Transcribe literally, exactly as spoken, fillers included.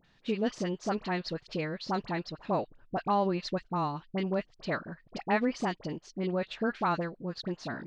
She listened, sometimes with tears, sometimes with hope, but always with awe and with terror, to every sentence in which her father was concerned.